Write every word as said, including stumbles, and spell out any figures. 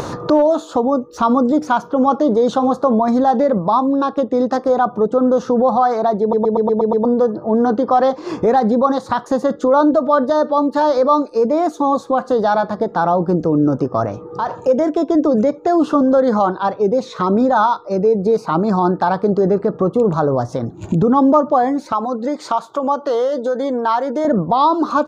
তো সামুদ্রিক শাস্ত্র মতে যেই সমস্ত মহিলাদের বাম নাকে তিল থাকে এরা প্রচণ্ড শুভ হয়, এরা জীবন উন্নতি করে, এরা জীবনে সাকসেসের চূড়ান্ত পর্যায়ে পৌঁছায় এবং এদের সংস্পর্শে যারা থাকে তারাও কিন্তু উন্নতি করে। আর এদেরকে কিন্তু দেখতেও সুন্দরী হন, আর এদের স্বামীরা এদের যে স্বামী হন তারা কিন্তু এদেরকে প্রচুর ভালোবাসেন। দু নম্বর পয়েন্ট, সামুদ্রিক শাস্ত্র মতে যদি নারীদের বাম হাত